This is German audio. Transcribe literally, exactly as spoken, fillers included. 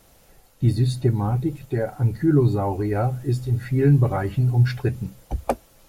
Die Systematik der Ankylosauria ist in vielen Bereichen umstritten.